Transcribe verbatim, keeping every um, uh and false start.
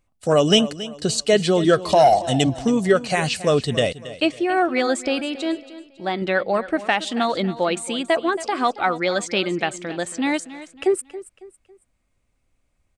For a link to schedule your call and improve your cash flow today. If you're a real estate agent, lender, or professional in Boise that wants to help our real estate investor listeners, cons